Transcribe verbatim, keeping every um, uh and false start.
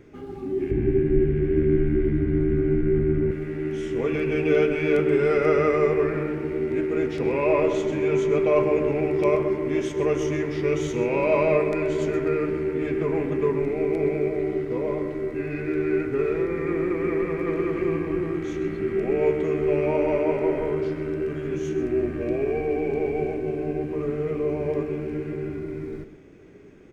Соединение веры и причастие Святого Духа, и спросивши сами себе и друг друга, и весь живот наш Христу Богу предали.